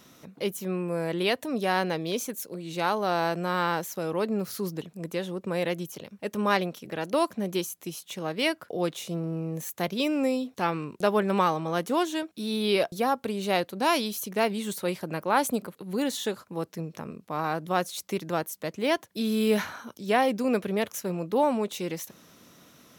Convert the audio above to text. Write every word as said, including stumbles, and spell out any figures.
Этим летом я на месяц уезжала на свою родину в Суздаль, где живут мои родители. Это маленький городок на десять тысяч человек, очень старинный, там довольно мало молодежи. И я приезжаю туда и всегда вижу своих одноклассников, выросших, вот им там по двадцать четыре - двадцать пять лет. И я иду, например, к своему дому через